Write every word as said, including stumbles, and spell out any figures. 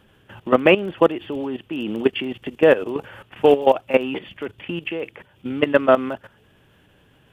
remains what it's always been, which is to go for a strategic minimum